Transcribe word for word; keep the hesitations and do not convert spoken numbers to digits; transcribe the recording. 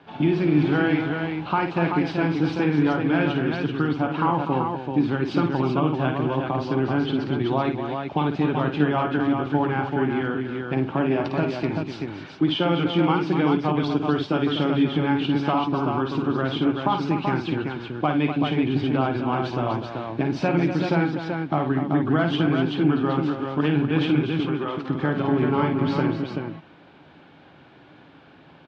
using these very high-tech, expensive, state-of-the-art measures to prove how powerful these very simple and low-tech and low-cost interventions can be, like quantitative arteriography before and after a year and cardiac P E T scans. We showed a few months ago, we published the first study showed you can actually stop or reverse the progression of prostate cancer by making changes in diet and lifestyle. And seventy percent uh, re regression in the tumor growth or inhibition of the tumor growth compared to only nine percent.